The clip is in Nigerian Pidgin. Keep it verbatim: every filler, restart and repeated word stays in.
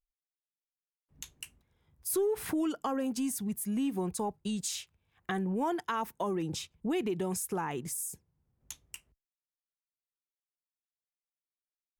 Two full oranges with leaf on top each and one half orange wey dey don slice.